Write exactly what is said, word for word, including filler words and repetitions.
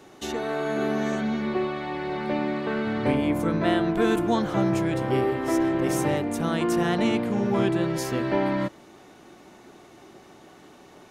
We've remembered one hundred years. They said Titanic wouldn't sink.